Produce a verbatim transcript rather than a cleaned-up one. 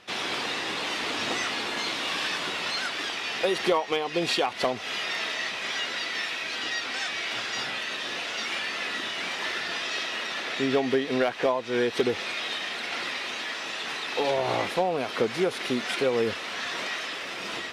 It's got me, I've been shat on. These unbeaten records are here today. Oh, if only I could just keep still here.